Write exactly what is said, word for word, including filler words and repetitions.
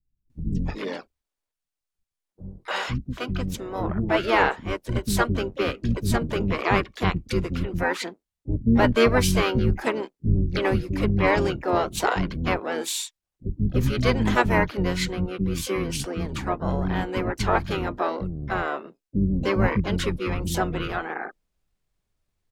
Yeah. I think it's more, but yeah, it's it's something big. It's something big. I can't do the conversion. But they were saying you couldn't, you know, you could barely go outside. It was, if you didn't have air conditioning, you'd be seriously in trouble. And they were talking about, um, they were interviewing somebody on our